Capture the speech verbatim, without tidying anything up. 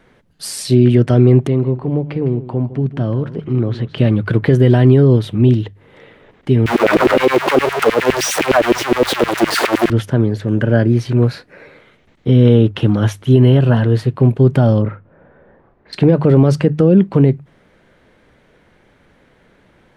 Sí, yo también tengo como que un computador de no sé qué año, creo que es del año dos mil. Tiene unos conectores rarísimos, los discos duros también son rarísimos. Eh, ¿qué más tiene de raro ese computador? Es que me acuerdo más que todo el conector